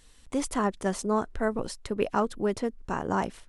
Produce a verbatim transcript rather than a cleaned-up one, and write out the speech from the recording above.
This type does not purpose to be outwitted by life.